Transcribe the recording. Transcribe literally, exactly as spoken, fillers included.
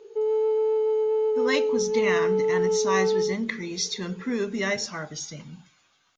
The lake was dammed and its size was increased to improve the ice harvesting.